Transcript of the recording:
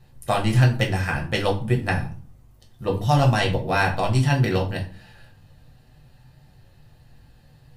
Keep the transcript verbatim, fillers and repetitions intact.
ตอนที่ท่านเป็นทหารไปรบเวียดนามหลวงพ่อละไมบอกว่าตอนที่ท่านไปรบเนี่ย